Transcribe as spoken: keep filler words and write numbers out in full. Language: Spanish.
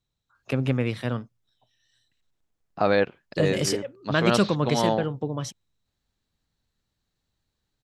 ¿Qué, qué me dijeron? A ver, Es- eh, más me o han dicho menos como que es el perro como... un poco más.